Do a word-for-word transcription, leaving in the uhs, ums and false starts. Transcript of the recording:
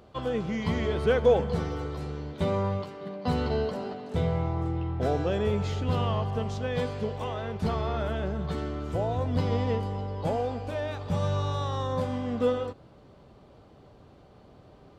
Hier, sehr gut. Und wenn ich schlaf, dann schläfst du ein Teil von mir und der andere.